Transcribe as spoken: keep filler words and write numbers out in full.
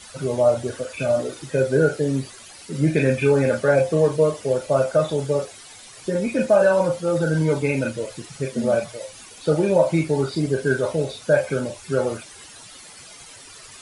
to a lot of different genres, because there are things that you can enjoy in a Brad Thor book or a Clive Cussler book. Then you can find elements of those in a Neil Gaiman book if you pick the right book. So we want people to see that there's a whole spectrum of thrillers